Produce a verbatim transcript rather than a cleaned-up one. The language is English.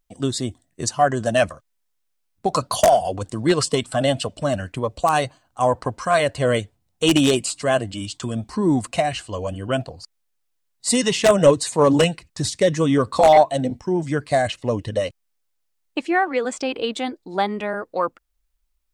Lucy is harder than ever. Book a call with the Real Estate Financial Planner to apply our proprietary eighty-eight strategies to improve cash flow on your rentals. See the show notes for a link to schedule your call and improve your cash flow today. If you're a real estate agent, lender, or